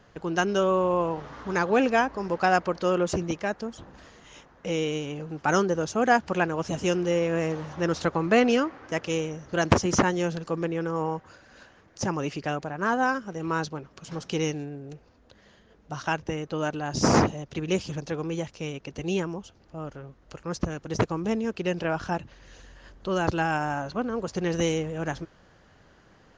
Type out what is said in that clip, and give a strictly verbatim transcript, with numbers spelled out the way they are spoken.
secundando una huelga convocada por todos los sindicatos, eh, un parón de dos horas por la negociación de, de nuestro convenio, ya que durante seis años el convenio no se ha modificado para nada. Además, bueno, pues nos quieren bajar de todas las eh, privilegios, entre comillas, que, que teníamos por, por, nuestra, por este convenio. Quieren rebajar todas las, bueno, cuestiones de horas